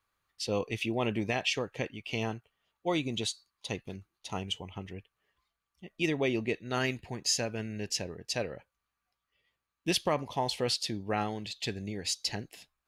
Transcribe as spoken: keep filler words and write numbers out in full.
So if you want to do that shortcut, you can, or you can just type in times one hundred. Either way, you'll get nine point seven, et cetera, et cetera. This problem calls for us to round to the nearest tenth.